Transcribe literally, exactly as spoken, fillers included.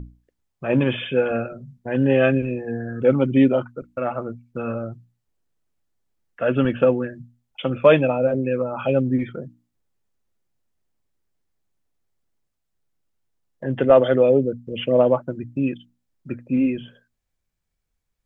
مع اني مش مع اني يعني ريال مدريد اكتر صراحه، بس كنت عايزهم يكسبوا يعني عشان الفاينل على الاقل يبقى حاجه نظيفه يعني. انت لعبه حلوه قوي، بس برشلونه لعبه احسن بكتير بكتير.